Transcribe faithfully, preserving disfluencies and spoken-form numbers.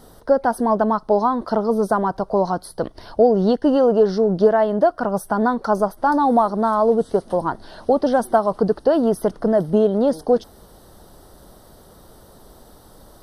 тасымалдамақ болған қырғыз азаматы қолға түсті. Ол екі келіге жуық героинді Қырғызстаннан Қазақстан аумағына алып өтпек болған. отыз жастағы күдікті есірткіні беліне скотч